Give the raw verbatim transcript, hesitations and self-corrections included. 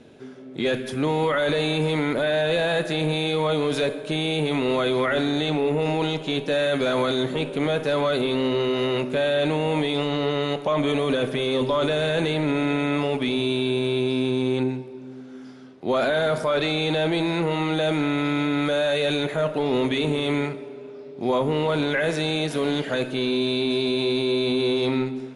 يتلو عليهم آياته ويزكيهم ويعلمهم الكتاب والحكمة وإن كانوا من قبل لفي ضلال مبين وآخرين منهم لما يلحقوا بهم وهو العزيز الحكيم